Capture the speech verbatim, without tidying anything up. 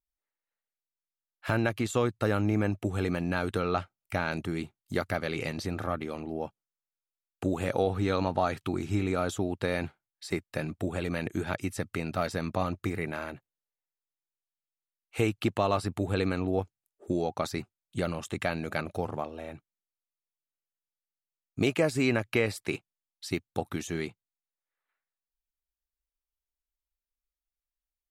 Hän näki soittajan nimen puhelimen näytöllä, kääntyi ja käveli ensin radion luo. Puheohjelma vaihtui hiljaisuuteen, sitten puhelimen yhä itsepintaisempaan pirinään. Heikki palasi puhelimen luo, huokasi ja nosti kännykän korvalleen. Mikä siinä kesti? Sippo kysyi.